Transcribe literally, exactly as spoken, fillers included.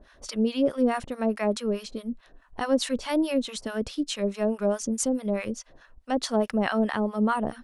Immediately after my graduation, I was for ten years or so a teacher of young girls in seminaries, much like my own alma mater.